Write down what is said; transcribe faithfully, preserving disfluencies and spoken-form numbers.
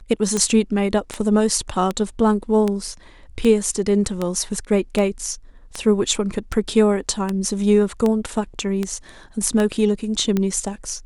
It was a street made up for the most part of blank walls, pierced at intervals with great gates, through which one could procure at times a view of gaunt factories and smoky-looking chimney stacks.